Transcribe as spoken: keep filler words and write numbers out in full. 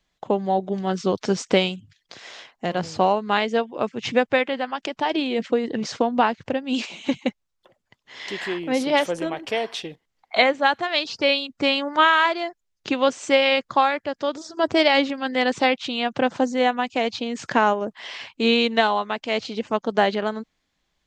como algumas outras têm. Era Hum. só, mas eu, eu tive a perda da maquetaria, foi, isso foi um baque pra mim. O que, que é Mas isso? de De fazer resto, maquete? exatamente, tem, tem uma área que você corta todos os materiais de maneira certinha pra fazer a maquete em escala. E não, a maquete de faculdade, ela não